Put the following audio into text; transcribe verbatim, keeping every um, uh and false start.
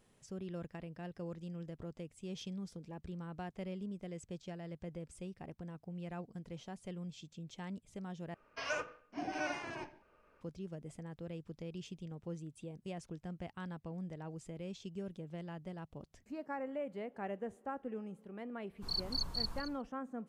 Surilor care încalcă ordinul de protecție și nu sunt la prima abatere, limitele speciale ale pedepsei, care până acum erau între șase luni și cinci ani, se majorează potrivă de senatori ai puterii și din opoziție. Îi ascultăm pe Ana Păun de la U S R și Gheorghe Vela de la P O T. Fiecare lege care dă statului un instrument mai eficient înseamnă o șansă în